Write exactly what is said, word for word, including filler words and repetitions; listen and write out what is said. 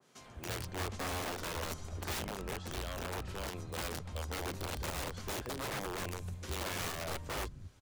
next door fellows at a, a university. I don't know which ones, but I've heard it's like uh, State Farm or Women. Yeah, uh, first